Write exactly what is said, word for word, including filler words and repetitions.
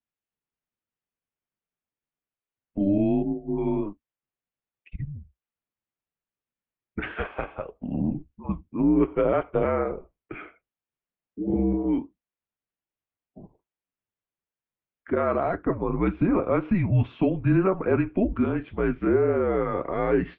Uh, uh, uh, uh, Caraca, mano, mas sei lá, assim, o som dele era, era empolgante, mas é. A